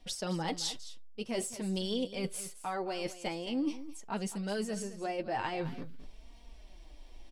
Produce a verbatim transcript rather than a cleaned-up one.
so much, because to me, it's our way of saying, it's obviously Moses' way, but I